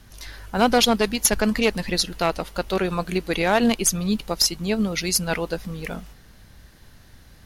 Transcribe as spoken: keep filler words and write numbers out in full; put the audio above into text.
Она должна добиться конкретных результатов, которые могли бы реально изменить повседневную жизнь народов мира.